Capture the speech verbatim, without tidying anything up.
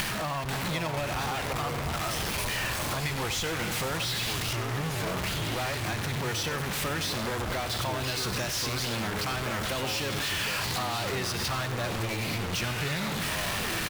Um, you know what, I, um, I mean, we're servant first, right? I think we're a servant first, and wherever God's calling us at that season in our time, in our fellowship, uh, is a time that we jump in.